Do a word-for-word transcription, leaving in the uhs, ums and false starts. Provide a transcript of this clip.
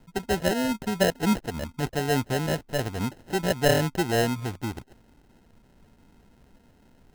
It was owing to that instrument Mister Linton, as President, should have learned to learn his duty.